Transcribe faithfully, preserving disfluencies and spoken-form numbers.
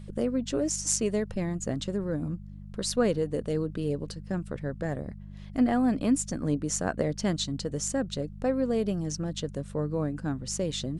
They rejoiced to see their parents enter the room, persuaded that they would be able to comfort her better, and Ellen instantly besought their attention to the subject by relating as much of the foregoing conversation